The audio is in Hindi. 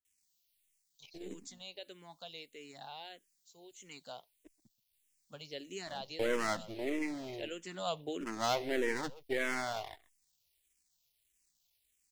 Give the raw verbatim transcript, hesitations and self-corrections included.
सोचने का तो मौका लेते यार, सोचने का। बड़ी जल्दी हरा दिया। कोई बात नहीं, चलो चलो अब बोल। मजाक में लेना क्या?